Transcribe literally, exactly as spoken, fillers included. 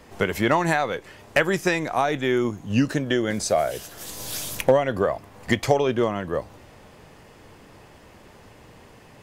But if you don't have it, everything I do, you can do inside or on a grill. You could totally do it on a grill.